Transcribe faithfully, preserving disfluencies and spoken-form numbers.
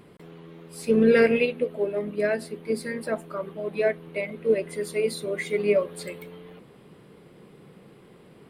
Similarly to Colombia, citizens of Cambodia tend to exercise socially outside.